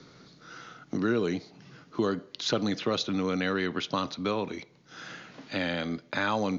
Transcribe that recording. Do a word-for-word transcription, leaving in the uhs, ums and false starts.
really, who are suddenly thrust into an area of responsibility. And Al and